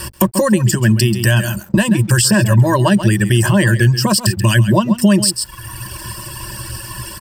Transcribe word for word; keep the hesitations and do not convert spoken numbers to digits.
According to Indeed data, ninety percent are more likely to be hired and trusted by one point